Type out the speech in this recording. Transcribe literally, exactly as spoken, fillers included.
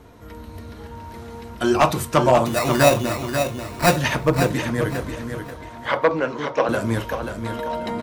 العطف طبعا لأولادنا هذا اللي حببنا بأمريكا حببنا نطلع لأمريكا على أمريكا